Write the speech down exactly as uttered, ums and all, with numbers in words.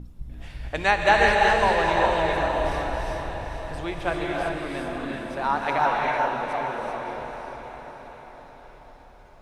And that, that doesn't fall anyone else. Because we try to be Superman and say, I, I got it, I got it.